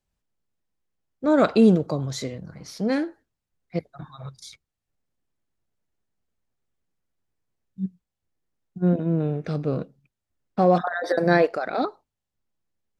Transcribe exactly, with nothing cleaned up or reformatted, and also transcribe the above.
ならいいのかもしれないですね。変な話。うんうん、多分。パワハラじゃないから。